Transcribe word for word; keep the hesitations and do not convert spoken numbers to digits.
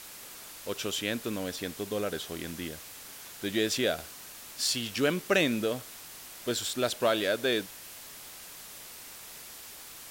ochocientos, novecientos dólares hoy en día. Entonces yo decía, si yo emprendo, pues las probabilidades de